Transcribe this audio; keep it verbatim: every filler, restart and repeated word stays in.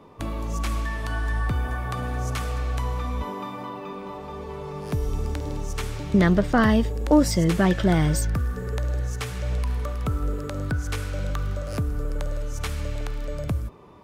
Number five, also by Claire's.